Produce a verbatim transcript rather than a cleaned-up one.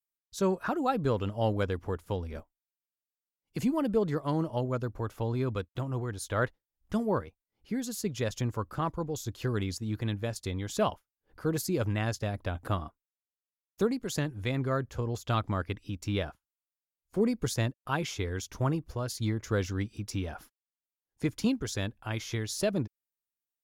So how do I build an all-weather portfolio? If you want to build your own all-weather portfolio but don't know where to start, don't worry. Here's a suggestion for comparable securities that you can invest in yourself, courtesy of Nasdaq dot com. thirty percent Vanguard Total Stock Market E T F, forty percent iShares twenty plus year Treasury E T F, fifteen percent iShares seven